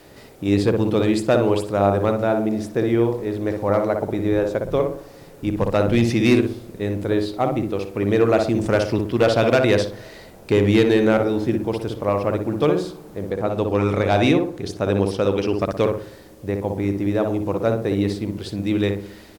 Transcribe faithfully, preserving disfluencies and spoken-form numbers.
Y desde ese punto de vista, nuestra demanda al Ministerio es mejorar la competitividad del sector y, por tanto, incidir en tres ámbitos. Primero, las infraestructuras agrarias que vienen a reducir costes para los agricultores, empezando por el regadío, que está demostrado que es un factor de competitividad muy importante y es imprescindible